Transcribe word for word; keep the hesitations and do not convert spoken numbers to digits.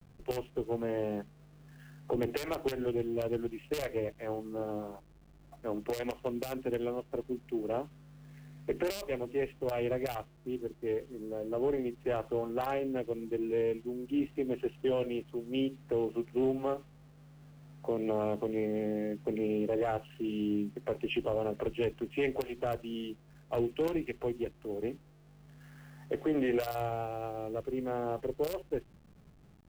posto come, come tema quello del, dell'Odissea, che è un, è un poema fondante della nostra cultura, e però abbiamo chiesto ai ragazzi, perché il lavoro è iniziato online con delle lunghissime sessioni su Meet o su Zoom con, con, i, con i ragazzi che partecipavano al progetto, sia in qualità di autori che poi di attori, e quindi la, la prima proposta è